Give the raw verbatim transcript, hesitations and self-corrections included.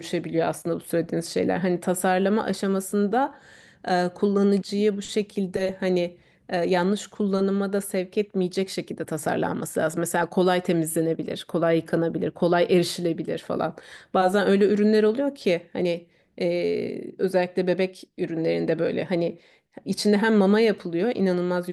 dönüşebiliyor aslında bu söylediğiniz şeyler. Hani tasarlama aşamasında e, kullanıcıyı bu şekilde hani e, yanlış kullanıma da sevk etmeyecek şekilde tasarlanması lazım. Mesela kolay temizlenebilir, kolay yıkanabilir, kolay erişilebilir falan. Bazen öyle ürünler oluyor ki hani e, özellikle bebek ürünlerinde böyle hani içinde hem mama yapılıyor, inanılmaz